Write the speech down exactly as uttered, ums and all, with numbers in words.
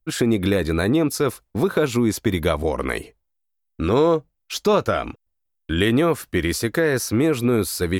больше не глядя на немцев, выхожу из переговорной. «Ну, что там?» Ленев, пересекая смежную с совещанием,